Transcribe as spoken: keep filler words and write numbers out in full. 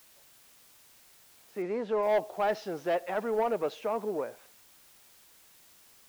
See, these are all questions that every one of us struggle with.